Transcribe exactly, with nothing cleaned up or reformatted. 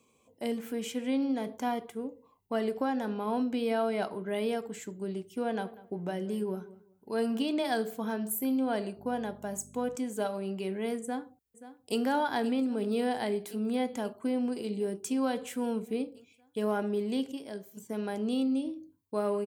elfu ishirini na tatu walikuwa na maombi yao ya uraia kushughulikiwa na kukubaliwa. Wengine elfu hamsini walikuwa na pasipoti za Uingereza. Ingawa Amin mwenyewe alitumia takwimu iliyotiwa chumvi ya wamiliki elfu themanini wa